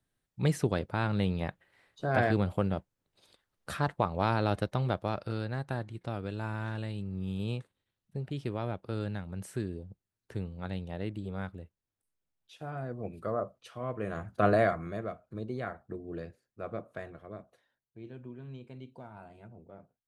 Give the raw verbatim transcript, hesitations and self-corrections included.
ไม่สวยบ้างอะไรเงี้ยใช่แต่คือเหมือนคนแบบคาดหวังว่าเราจะต้องแบบว่าเออหน้าตาดีตลอดเวลาอะไรอย่างนี้ซึ่งพี่คิดว่าแบบเออหนังมันสื่อถึงอะไรอย่างเงี้ยได้ดีมากเลยใช่ผมก็แบบชอบเลยนะตอนแรกอ่ะไม่แบบไม่ได้อยากดูเลยแล้วแบบแฟนเขาแบบเฮ้ยเราดูเรื่องนี้กันดีกว่าอะไรเงี้ยผมก็